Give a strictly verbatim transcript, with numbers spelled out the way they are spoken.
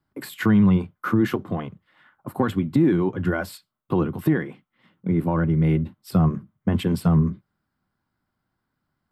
extremely crucial point. Of course, we do address political theory. We've already made some, mentioned some